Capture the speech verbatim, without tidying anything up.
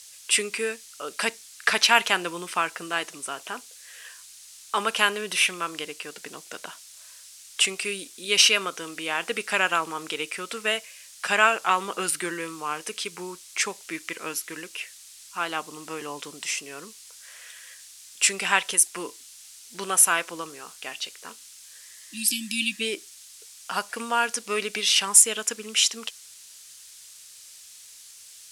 Çünkü ka- kaçarken de bunun farkındaydım zaten. Ama kendimi düşünmem gerekiyordu bir noktada. Çünkü yaşayamadığım bir yerde bir karar almam gerekiyordu ve karar alma özgürlüğüm vardı ki bu çok büyük bir özgürlük. Hala bunun böyle olduğunu düşünüyorum. Çünkü herkes bu buna sahip olamıyor gerçekten. O yüzden böyle bir hakkım vardı, böyle bir şans yaratabilmiştim.